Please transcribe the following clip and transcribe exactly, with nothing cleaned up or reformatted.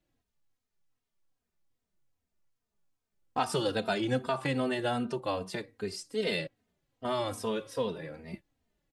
あ、そうだ。だから犬カフェの値段とかをチェックして、うん、そう、そうだよね。